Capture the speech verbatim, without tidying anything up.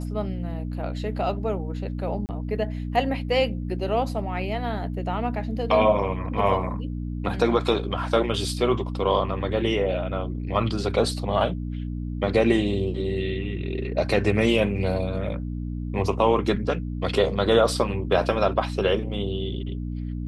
اصلا كشركة اكبر وشركة ام او كده، هل محتاج دراسة معينة تدعمك عشان تقدر اه تاخد الخطوة اه دي؟ محتاج مم. بك... محتاج ماجستير ودكتوراه. انا مجالي، انا مهندس ذكاء اصطناعي. مجالي اكاديميا آه، متطور جدا. مك- مجالي اصلا بيعتمد على البحث العلمي